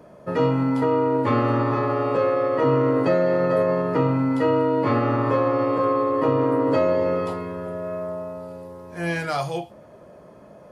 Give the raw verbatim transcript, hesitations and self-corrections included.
And I hope